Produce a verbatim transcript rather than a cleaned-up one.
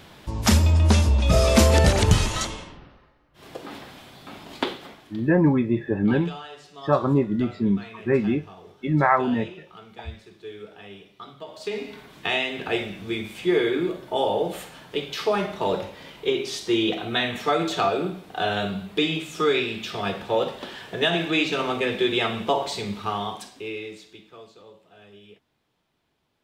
Llan wid ifehhmen ttaɣen idlisen n teqbaylit i lemɛawna kan. I'm going to do a unboxing and a review of a tripod. It's the Manfrotto um, B three tripod, and the only reason I'm going to do the unboxing part is because of a